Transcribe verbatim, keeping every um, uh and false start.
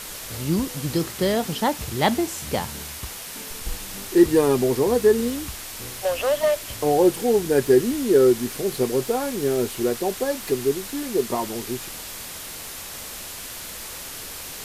View du docteur Jacques Labesca. Eh bien, bonjour Nathalie. Bonjour Jacques. On retrouve Nathalie euh, du fond de sa Bretagne, euh, sous la tempête, comme d'habitude. Pardon, je suis...